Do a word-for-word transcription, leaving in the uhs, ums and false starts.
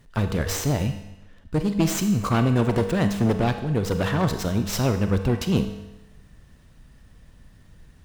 I dare say, but he'd be seen climbing over the fence from the back windows of the houses on each side of number thirteen.